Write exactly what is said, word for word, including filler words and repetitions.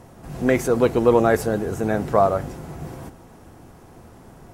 makes it look a little nicer as an end product.